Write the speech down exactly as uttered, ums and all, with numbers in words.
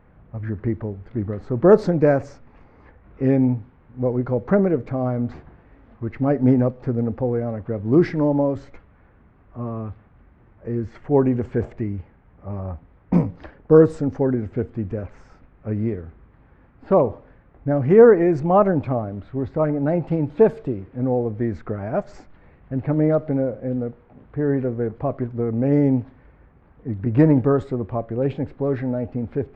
of your people to be birthed. So births and deaths in what we call primitive times, which might mean up to the Napoleonic Revolution almost, uh, is forty to fifty uh, births and forty to fifty deaths a year. So now here is modern times. We're starting at nineteen fifty in all of these graphs, and coming up in, a, in the period of the, popu the main beginning burst of the population explosion, nineteen fifty